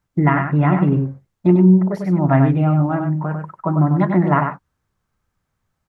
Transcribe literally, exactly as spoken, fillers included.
Lạ thì á thì em có xem một vài video nấu ăn có con món nhắc ăn lạ.